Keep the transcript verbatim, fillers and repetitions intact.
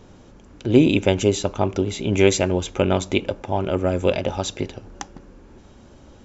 Lee eventually succumbed to his injuries and was pronounced dead upon arrival at the hospital